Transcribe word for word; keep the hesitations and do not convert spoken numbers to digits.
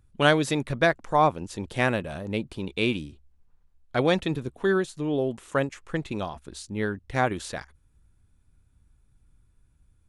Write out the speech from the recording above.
When I was in Quebec province in Canada in eighteen eighty, I went into the queerest little old French printing office near Tadoussac.